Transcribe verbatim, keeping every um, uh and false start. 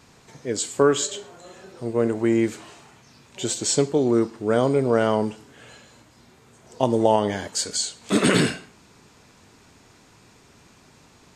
is first I'm going to weave just a simple loop round and round on the long axis.